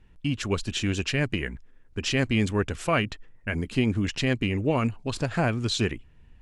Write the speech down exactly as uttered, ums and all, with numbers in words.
Each was to choose a champion. The champions were to fight, and the king whose champion won was to have the city.